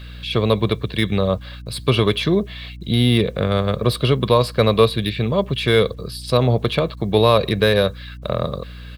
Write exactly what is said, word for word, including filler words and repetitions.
що вона буде потрібна споживачу. І е, розкажи, будь ласка, на досвіді Фінмапу, чи з самого початку була ідея е,